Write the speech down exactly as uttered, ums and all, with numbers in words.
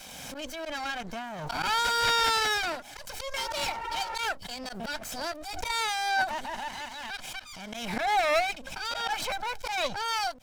We're doing a lot of dough. Oh! That's a female deer! I know! And the bucks love the dough! And they heard... Oh, it's your birthday! Oh!